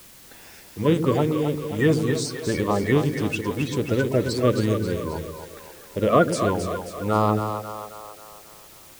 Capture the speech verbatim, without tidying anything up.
Moi kochani, Jezus w tej Ewangelii, której przeczytaliście, talentach wzywa do jednego. Reakcją na